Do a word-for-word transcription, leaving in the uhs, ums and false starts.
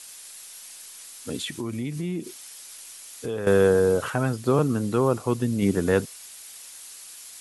ماشي قولي لي آه خمس دول من دول حوض النيل اللي هي